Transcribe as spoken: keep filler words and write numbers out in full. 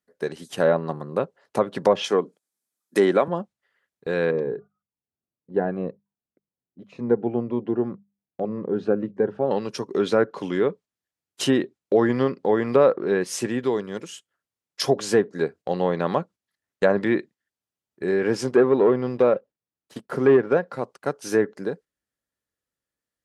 hikaye anlamında. Tabii ki başrol değil ama, eee, yani, içinde bulunduğu durum, onun özellikleri falan onu çok özel kılıyor ki oyunun oyunda, eee, Ciri'yi de oynuyoruz. Çok zevkli onu oynamak. Yani bir, eee, Resident Evil oyunundaki Claire'den kat kat zevkli.